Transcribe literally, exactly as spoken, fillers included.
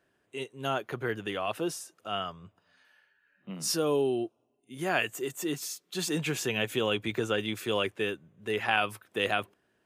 it, not compared to The Office. Um, mm. So yeah, it's it's it's just interesting. I feel like because I do feel like that they have they have